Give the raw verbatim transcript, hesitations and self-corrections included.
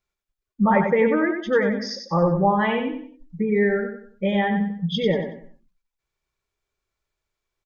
My favorite drinks are wine, beer, and gin.